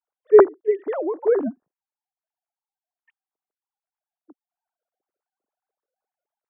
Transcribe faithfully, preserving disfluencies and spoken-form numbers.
Tem que ser alguma coisa.